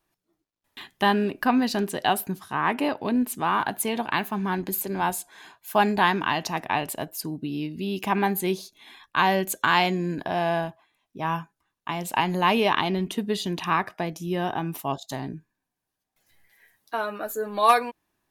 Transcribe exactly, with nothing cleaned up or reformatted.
Dann kommen wir schon zur ersten Frage und zwar erzähl doch einfach mal ein bisschen was von deinem Alltag als Azubi. Wie kann man sich als ein, äh, ja, als ein Laie einen typischen Tag bei dir ähm, vorstellen? Ähm, also morgen